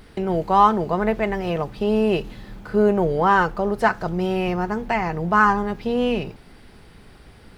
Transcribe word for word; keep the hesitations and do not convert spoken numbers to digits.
หนูก็หนูก็ไม่ได้เป็นนางเอกหรอกพี่คือหนูอ่ะก็รู้จักกับเมย์มาตั้งแต่อนุบาลแล้วนะพี่